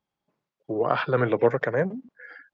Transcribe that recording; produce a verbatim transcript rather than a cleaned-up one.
وأحلى من اللي برّه كمان.